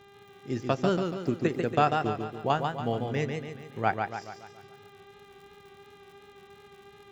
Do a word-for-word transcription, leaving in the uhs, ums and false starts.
It's faster to take the bus to One Monument Rise.